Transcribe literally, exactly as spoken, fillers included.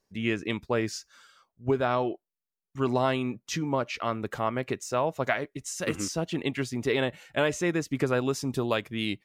ideas in place without relying too much on the comic itself. Like I, it's mm-hmm. it's such an interesting take, and I and I say this because I listened to like the